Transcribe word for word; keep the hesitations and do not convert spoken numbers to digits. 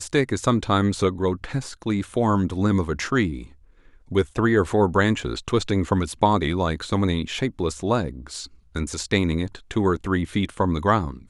Stick is sometimes a grotesquely formed limb of a tree, with three or four branches twisting from its body like so many shapeless legs and sustaining it two or three feet from the ground.